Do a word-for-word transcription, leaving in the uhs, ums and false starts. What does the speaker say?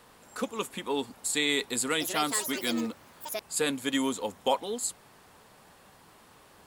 A couple of people say, is there any chance we can send videos of bottles?